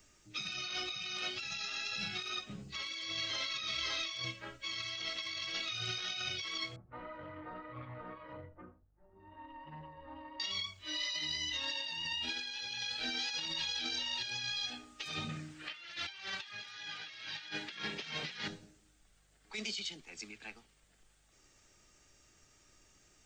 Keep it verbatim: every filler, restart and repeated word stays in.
quindici centesimi, prego.